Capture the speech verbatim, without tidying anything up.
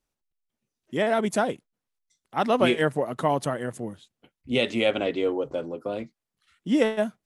Yeah, that'd be tight. I'd love an Air Force, a Carl Tart Air Force. Yeah, do you have an idea what that'd look like? Yeah,